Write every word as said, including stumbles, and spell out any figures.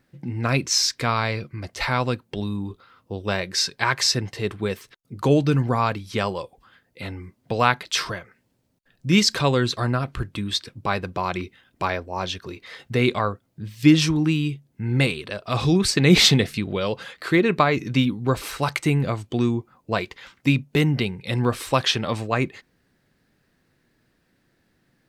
night sky metallic blue legs accented with goldenrod yellow and black trim. These colors are not produced by the body biologically. They are visually made, a hallucination, if you will, created by the reflecting of blue light, the bending and reflection of light.